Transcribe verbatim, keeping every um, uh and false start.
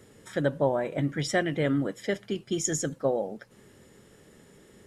for the boy and presented him with fifty pieces of gold.